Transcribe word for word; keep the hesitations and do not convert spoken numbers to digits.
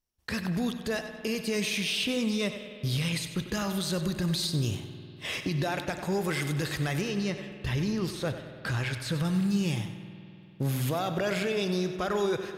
Как будто эти ощущения я испытал в забытом сне. И дар такого же вдохновения таился, кажется, во мне. В воображении порою